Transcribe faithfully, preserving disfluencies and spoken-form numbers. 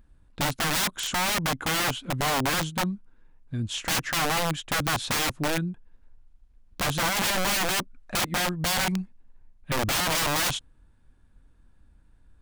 Does the rock soar because of your wisdom and stretch your wings to the south wind? Does the river rise up at your bidding and bow your rest?